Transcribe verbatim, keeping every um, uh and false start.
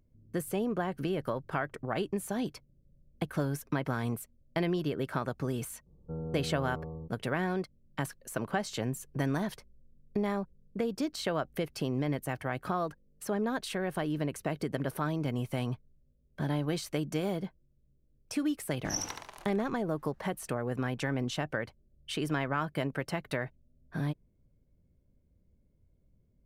The same black vehicle parked right in sight. I close my blinds and immediately call the police. They show up, looked around, asked some questions, then left. Now, they did show up fifteen minutes after I called, so I'm not sure if I even expected them to find anything. But I wish they did. Two weeks later, I'm at my local pet store with my German Shepherd. She's my rock and protector. I